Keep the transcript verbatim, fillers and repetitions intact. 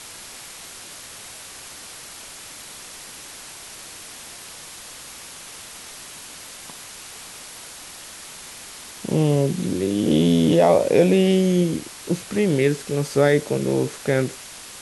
Hum, ele, ele. Os primeiros que lançou aí quando os cantos.